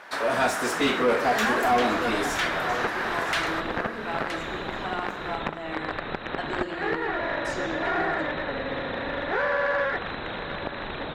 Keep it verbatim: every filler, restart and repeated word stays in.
So it has the speaker attached to the Allen keys.